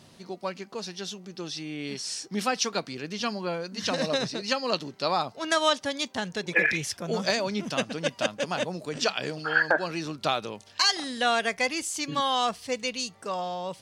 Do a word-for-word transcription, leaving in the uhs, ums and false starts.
dico qualche cosa già subito si mi faccio capire, diciamo, diciamola così, diciamola tutta, va. Una volta ogni tanto ti capiscono. Eh, ogni tanto, ogni tanto, ma comunque già è un, un buon risultato. Allora, carissimo Federico,